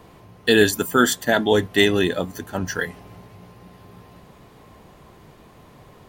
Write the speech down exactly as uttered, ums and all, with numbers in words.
It is the first tabloid daily of the country.